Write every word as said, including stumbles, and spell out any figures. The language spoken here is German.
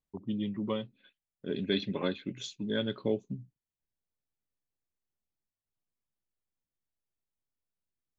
Immobilie in Dubai. Äh, in welchem Bereich würdest du gerne kaufen?